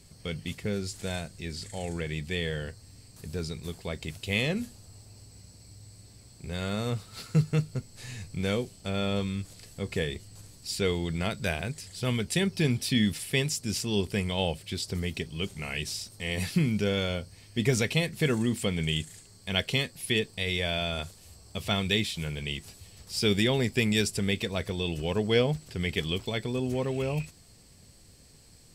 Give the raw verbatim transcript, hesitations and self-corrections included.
but because that is already there, it doesn't look like it can. No. Nope. Um, okay. So, not that. So, I'm attempting to fence this little thing off just to make it look nice. And, uh, because I can't fit a roof underneath, and I can't fit a, uh, a foundation underneath. So, the only thing is to make it like a little water well, to make it look like a little water well.